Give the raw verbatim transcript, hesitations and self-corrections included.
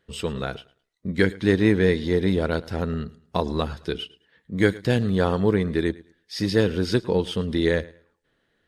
sunlar. Gökleri ve yeri yaratan Allah'tır. Gökten yağmur indirip size rızık olsun diye